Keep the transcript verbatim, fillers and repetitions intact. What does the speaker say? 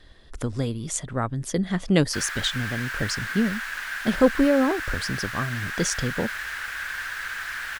"The lady," said Robinson, "hath no suspicion of any person here. I hope we are all persons of honour at this table."